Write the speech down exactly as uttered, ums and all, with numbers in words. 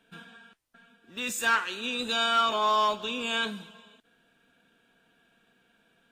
لسعيها راضية